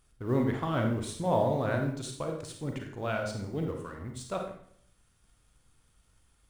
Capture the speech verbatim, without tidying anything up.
The room behind was small and, despite the splintered glass in the window frame, stuffy.